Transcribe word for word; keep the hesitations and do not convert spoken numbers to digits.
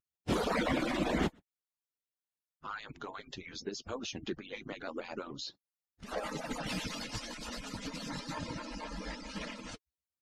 I am going to use this potion to be a Mega Rados.